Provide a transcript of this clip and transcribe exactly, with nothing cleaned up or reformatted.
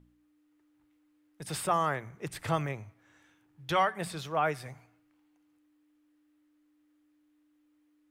It's a sign. It's coming. Darkness is rising.